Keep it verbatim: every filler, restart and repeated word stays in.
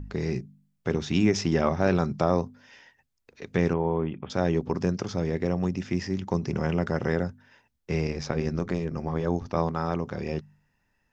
que, pero sigue, si ya vas adelantado. Eh, Pero, y- o sea, yo por dentro sabía que era muy difícil continuar en la carrera, eh, sabiendo que no me había gustado nada lo que había hecho.